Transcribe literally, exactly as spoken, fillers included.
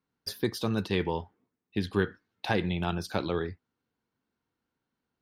fixed on the table, his grip tightening on his cutlery.